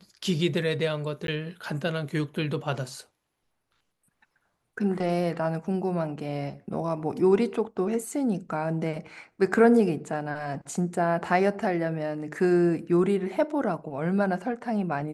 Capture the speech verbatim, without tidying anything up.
기기들에 대한 것들 간단한 교육들도 받았어. 근데 나는 궁금한 게 너가 뭐 요리 쪽도 했으니까 근데 왜 그런 얘기 있잖아. 진짜 다이어트 하려면 그 요리를 해보라고 얼마나 설탕이 많이